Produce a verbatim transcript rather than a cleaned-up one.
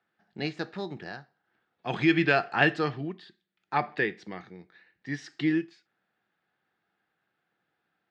Nächster Punkt, ja? Auch hier wieder alter Hut, Updates machen. Dies gilt